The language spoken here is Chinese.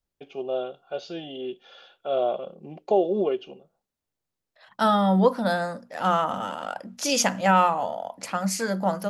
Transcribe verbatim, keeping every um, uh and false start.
为主呢，还是以呃购物为主呢？嗯，我可能呃既想要尝试广州